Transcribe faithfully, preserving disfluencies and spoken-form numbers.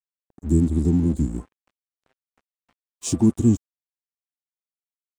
dentro da melodia. Chegou três